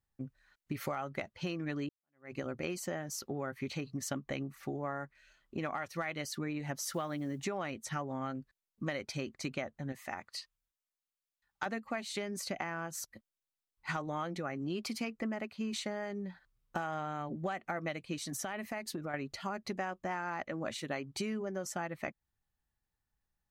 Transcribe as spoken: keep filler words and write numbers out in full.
before I'll get pain relief on a regular basis, or if you're taking something for, you know, arthritis where you have swelling in the joints, how long might it take to get an effect? Other questions to ask: how long do I need to take the medication? Uh, what are medication side effects? We've already talked about that. And what should I do when those side effects